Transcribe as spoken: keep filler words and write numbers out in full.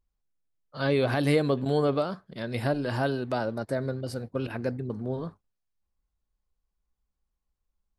ايوه، هل هي مضمونة بقى؟ يعني هل هل بعد ما تعمل مثلا كل الحاجات دي مضمونة؟